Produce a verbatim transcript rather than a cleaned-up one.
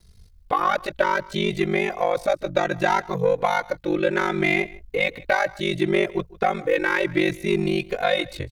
पाँचटा चीजमे औसत दर्जाक होबाक तुलनामे एकटा चीजमे उत्तम भेनाइ बेसी नीक अछि।